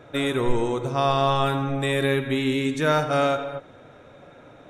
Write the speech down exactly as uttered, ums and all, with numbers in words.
निरोधान् निर्बीजः